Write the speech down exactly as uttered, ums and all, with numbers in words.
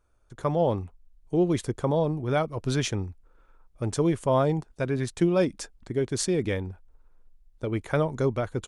to come on, always to come on without opposition, until we find that it is too late to go to sea again, that we cannot go back at